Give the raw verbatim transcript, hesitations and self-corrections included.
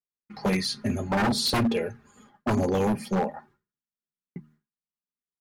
place in the mall's center on the lower floor.